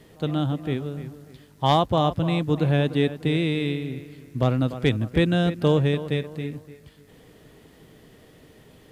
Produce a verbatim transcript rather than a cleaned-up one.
ਤਨਹ ਪਿਵ। ਆਪ ਆਪਨੀ ਬੁਧ ਹੈ ਜੇਤੇ, ਵਰਣਤ ਭਿੰਨ ਭਿੰਨ ਤੋਹੇ ਤੇਤੇ।